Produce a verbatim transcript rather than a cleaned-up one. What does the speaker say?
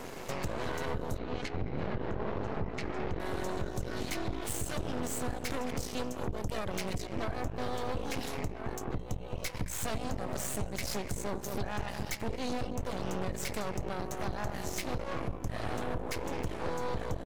You know I gotta make my way. Cause I ain't never seen a chick so fly. Pretty young thing that's got my eyes.